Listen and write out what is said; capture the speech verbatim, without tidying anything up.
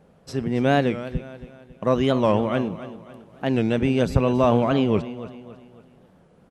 بن مالك رضي الله عنه أن النبي صلى الله عليه وسلم